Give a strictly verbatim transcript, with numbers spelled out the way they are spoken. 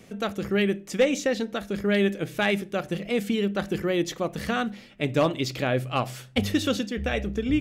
tachtig graded, twee zesentachtig graded, een vijfentachtig en vierentachtig graded squat te gaan. En dan is Cruyff af. En dus was het weer tijd om te leaken.